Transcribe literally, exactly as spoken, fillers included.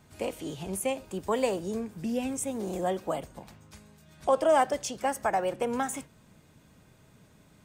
Te fíjense, tipo legging, bien ceñido al cuerpo. Otro dato, chicas, para verte más